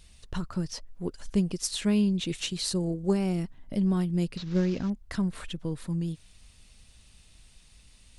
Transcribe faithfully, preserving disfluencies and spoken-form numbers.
Puckett would think it strange if she saw where, and might make it very uncomfortable for me.